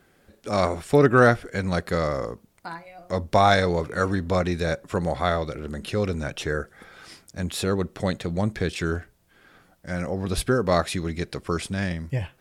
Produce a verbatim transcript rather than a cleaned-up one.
a photograph and like a bio. a bio of everybody that from Ohio that had been killed in that chair. And Sarah would point to one picture, and over the spirit box, you would get the first name. Yeah.